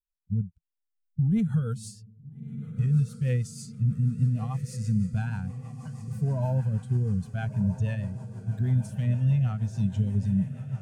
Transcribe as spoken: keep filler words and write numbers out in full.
would rehearse in the space, in, in, in the offices in the back, before all of our tours back in the day. The Greenitz family, obviously Joe was in